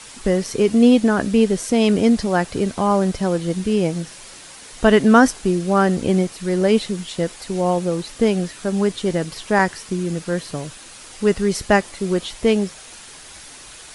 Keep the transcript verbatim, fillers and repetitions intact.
it need not be the same intellect in all intelligent beings, but it must be one in its relationship to all those things from which it abstracts the universal, with respect to which things